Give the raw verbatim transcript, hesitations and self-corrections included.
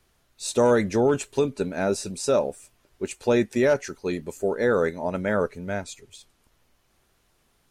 starring George Plimpton as himself, which played theatrically before airing on American Masters.